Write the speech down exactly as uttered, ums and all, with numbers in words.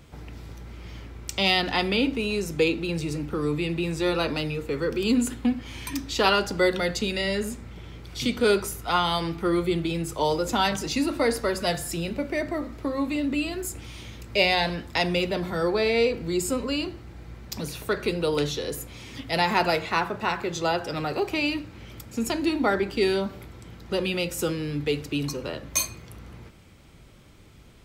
And I made these baked beans using Peruvian beans. They're like my new favorite beans. Shout out to Bird Martinez. She cooks um, Peruvian beans all the time. So she's the first person I've seen prepare per Peruvian beans. And I made them her way recently. It was freaking delicious. And I had like half a package left. And I'm like, okay, since I'm doing barbecue, let me make some baked beans with it.